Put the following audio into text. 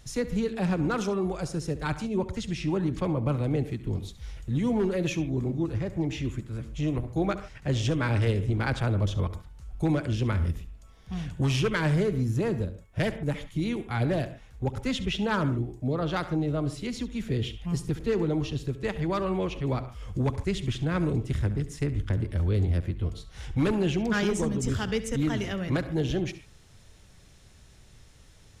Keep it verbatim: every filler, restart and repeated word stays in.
المؤسسات هي الأهم. نرجعوا للمؤسسات. أعطيني وقتاش باش يولي فما برلمان في تونس. اليوم أنا شو نقول؟ نقول هات نمشيو في تشكيل الحكومة الجمعة هذه، ما عادش عندنا برشا وقت. حكومة الجمعة هذه. والجمعة هذه زادة هات نحكيو على وقتاش باش نعملوا مراجعة النظام السياسي وكيفاش، استفتاء ولا مش استفتاء، حوار ولا مش حوار، ووقتاش باش نعملوا انتخابات سابقة لأوانها في تونس. ما نجموش نقعدوا انتخابات سابقة لأوانها. ما تنجمش